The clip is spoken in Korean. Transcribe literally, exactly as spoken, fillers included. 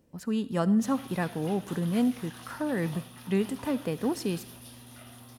소위 연석이라고 부르는 그 curve를 뜻할 때도 쓰일